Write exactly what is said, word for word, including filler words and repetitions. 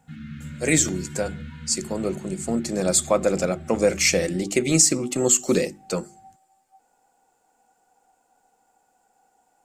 Risulta, secondo alcune fonti nella squadra della Pro Vercelli, che vinse l'ultimo scudetto.